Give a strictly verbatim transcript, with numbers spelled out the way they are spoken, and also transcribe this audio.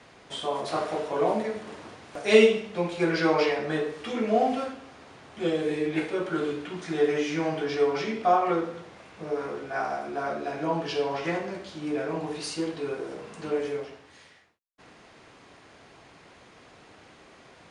Sa, sa propre langue. Et donc il y a le géorgien, mais tout le monde, les, les peuples de toutes les régions de Géorgie parlent euh, la, la, la langue géorgienne qui est la langue officielle de, de la Géorgie.